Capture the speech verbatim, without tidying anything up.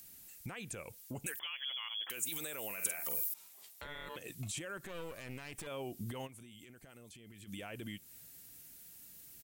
Naito when they're because even they don't want to tackle it. Um, Jericho and Naito going for the Intercontinental Championship, the I W